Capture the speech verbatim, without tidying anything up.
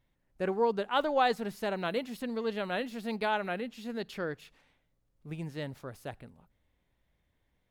that a world that otherwise would have said, I'm not interested in religion, I'm not interested in God, I'm not interested in the church, leans in for a second look.